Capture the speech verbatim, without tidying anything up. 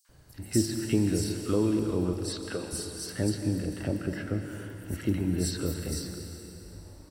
His fingers slowly over the stones, sensing their temperature and feeling their surface.